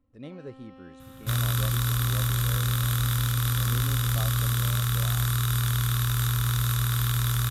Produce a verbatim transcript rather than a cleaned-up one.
The name of the Hebrews began already to be everywhere, and rumors about them ran abroad.